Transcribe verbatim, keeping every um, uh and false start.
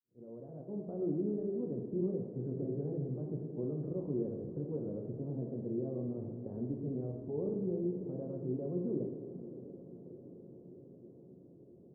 Elaborada con palo y libre de gluten. Figure, nuestros tradicionales envases colón rojo y verde. Recuerda, los sistemas de alcantarillado no están diseñados por ley para recibir agua y lluvia.